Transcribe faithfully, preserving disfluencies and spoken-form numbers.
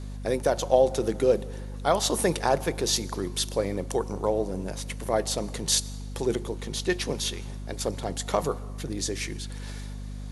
I think that's all to the good. I also think advocacy groups play an important role in this to provide some cons- political constituency and sometimes cover for these issues.